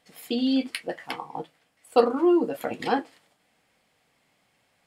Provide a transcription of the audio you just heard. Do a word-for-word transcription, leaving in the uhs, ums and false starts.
to feed the card through the framelit